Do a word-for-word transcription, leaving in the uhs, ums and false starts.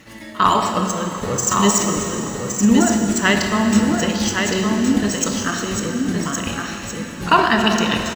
auf unseren Kurs Wissen, nur im Zeitraum vom sechzehnten bis zum achtzehnten Mai. Komm einfach direkt.